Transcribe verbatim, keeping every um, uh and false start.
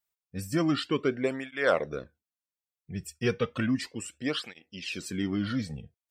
Сделай что-то для миллиарда. Ведь это ключ к успешной и счастливой жизни.